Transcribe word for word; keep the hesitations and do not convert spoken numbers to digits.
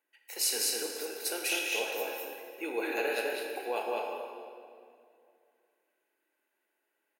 Tasenselt d tamecṭuḥt i uḥrac n lekwaɣeḍ.